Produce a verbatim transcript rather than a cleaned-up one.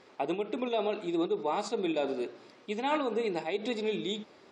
அது மட்டும் இல்லாமல் இது வந்து வாசம் இல்லாதது. இதனால் வந்து இந்த ஹைட்ரஜனில் லீக்